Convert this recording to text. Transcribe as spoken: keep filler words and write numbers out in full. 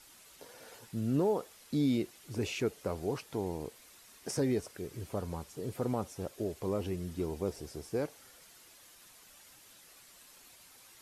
но и за счет того, что советская информация, информация о положении дел в СССР